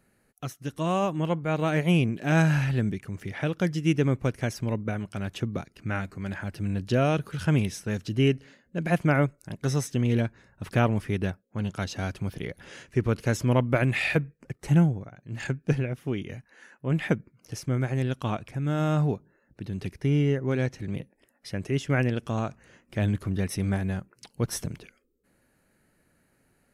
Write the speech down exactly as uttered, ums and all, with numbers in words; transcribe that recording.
أصدقاء مربع الرائعين، أهلا بكم في حلقة جديدة من بودكاست مربع من قناة شباك. معكم أنا حاتم النجار، كل خميس ضيف جديد نبحث معه عن قصص جميلة، أفكار مفيدة ونقاشات مثرية. في بودكاست مربع نحب التنوع، نحب العفوية، ونحب تسمع معنا اللقاء كما هو بدون تقطيع ولا تلميع، عشان تعيش معنا اللقاء كأنكم جالسين معنا وتستمتعوا.